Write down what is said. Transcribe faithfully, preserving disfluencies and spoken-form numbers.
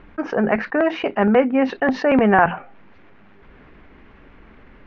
Moarns in ekskurzje en middeis in seminar.